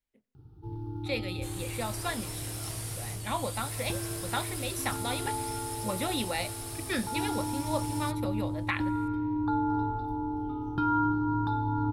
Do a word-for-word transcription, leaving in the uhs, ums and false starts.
这个也也是要算进去的。对，然后我当时哎，我当时没想到，因为我就以为，嗯，因为我听过乒乓球有的打的。